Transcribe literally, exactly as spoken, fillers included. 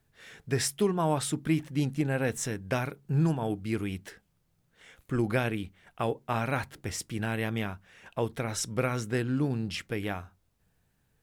Destul m-au asuprit din tinerețe, dar nu m-au biruit. Plugarii au arat pe spinarea mea, au tras brazde lungi pe ea.